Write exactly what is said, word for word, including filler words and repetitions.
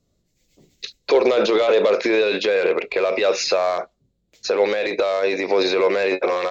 torna a giocare partite del genere, perché la piazza se lo merita, i tifosi se lo meritano,